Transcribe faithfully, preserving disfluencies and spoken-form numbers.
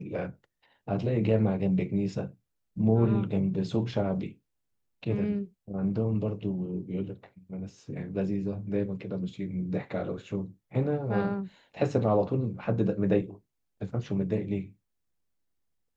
يعني هتلاقي جامع جنب كنيسة، مول اه. جنب سوق شعبي كده. امم. عندهم برضو بيقول لك ناس يعني لذيذة دايما كده ماشيين ضحك على وشهم. هنا اه. تحس إن على طول حد ده مضايقه، ما تفهمش هو متضايق ليه.